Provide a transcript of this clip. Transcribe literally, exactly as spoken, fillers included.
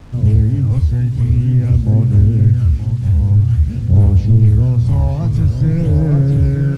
حسینی امانه عاشورا ساعت سه